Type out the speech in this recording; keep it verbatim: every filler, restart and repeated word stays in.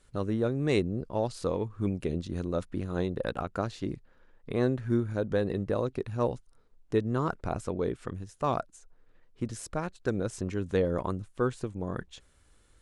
Now the young maiden also, whom Genji had left behind at Akashi, and who had been in delicate health, did not pass away from his thoughts. He dispatched a messenger there on the first of March,